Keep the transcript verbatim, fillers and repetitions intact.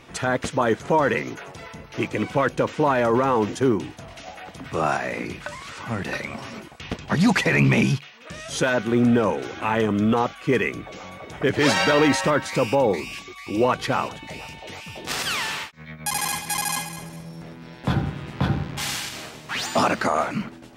Attacks by farting. He can fart to fly around, too. By farting? Are you kidding me? Sadly, no. I am not kidding. If his belly starts to bulge, watch out. Otacon,